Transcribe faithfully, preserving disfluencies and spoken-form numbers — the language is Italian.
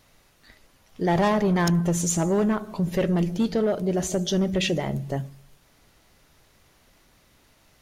La Rari Nantes Savona conferma il titolo della stagione precedente.